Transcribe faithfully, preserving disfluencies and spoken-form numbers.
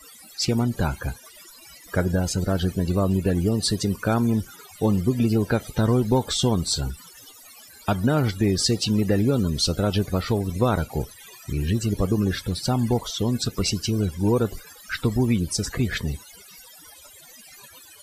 Сьямантака. Когда Савраджит надевал медальон с этим камнем, он выглядел как второй бог солнца. Однажды с этим медальоном Сатраджит вошел в Двараку, и жители подумали, что сам бог солнца посетил их город, чтобы увидеться с Кришной.